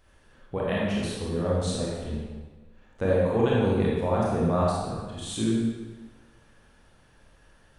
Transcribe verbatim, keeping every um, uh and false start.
were anxious for their own safety. They accordingly advised their master to sue